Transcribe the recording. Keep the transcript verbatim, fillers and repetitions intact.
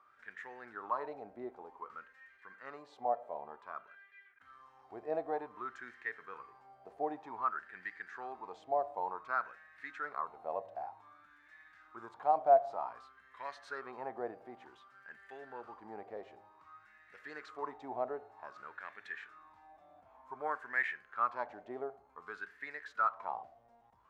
controlling your lighting and vehicle equipment from any smartphone or tablet. With integrated Bluetooth capability, the forty-two hundred can be controlled with a smartphone or tablet, featuring our developed app. With its compact size, cost-saving integrated features, and full mobile communication, the Fenix forty-two hundred has no competition. For more information, contact your dealer or visit Fenix dot com.